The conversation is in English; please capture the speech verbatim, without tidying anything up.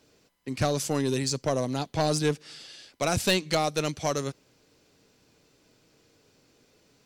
in California that he's a part of. I'm not positive, but I thank God that I'm part of a